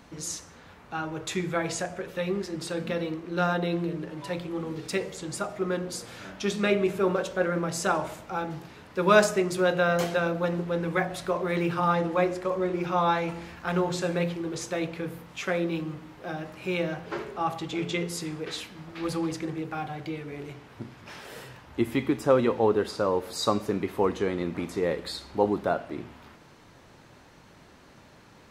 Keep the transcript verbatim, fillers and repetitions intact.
Uh, were two very separate things, and so getting learning and, and taking on all the tips and supplements just made me feel much better in myself. Um, the worst things were the, the when when the reps got really high, the weights got really high, and also making the mistake of training uh, here after jiu-jitsu, which was always going to be a bad idea, really. If you could tell your older self something before joining B T X, what would that be?